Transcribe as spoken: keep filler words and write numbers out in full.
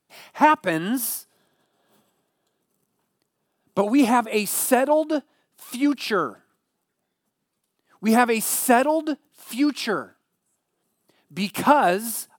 happens, but we have a settled future. We have a settled future because